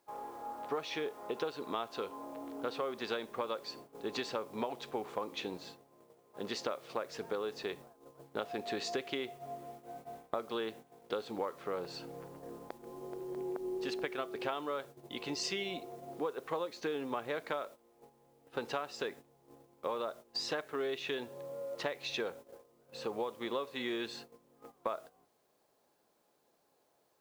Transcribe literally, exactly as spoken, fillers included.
brush it, it doesn't matter. That's why we design products. They just have multiple functions and just that flexibility. Nothing too sticky, ugly, doesn't work for us. Just picking up the camera, you can see what the product's doing in my haircut. Fantastic. All that separation, texture. So what we love to use, but